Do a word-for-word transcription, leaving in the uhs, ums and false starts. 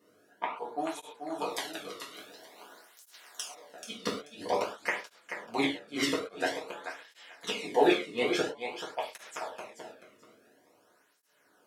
Ako púzor, púzor, púzor. Bude, povie, niečo, niečo.